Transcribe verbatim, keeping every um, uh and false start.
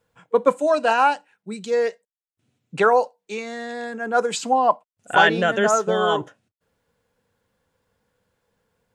But before that, we get Geralt in another swamp. Fighting another, another swamp.